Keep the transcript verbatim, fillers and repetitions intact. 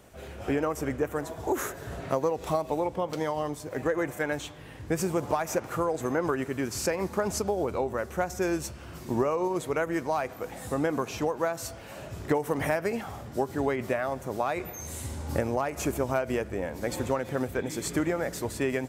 But you notice a big difference. Oof, a little pump, a little pump in the arms, a great way to finish. This is with bicep curls. Remember, you could do the same principle with overhead presses, rows, whatever you'd like, but remember, short rests, go from heavy, work your way down to light, and light should feel heavy at the end. Thanks for joining Pyramid Fitness's Studio Mix. We'll see you again.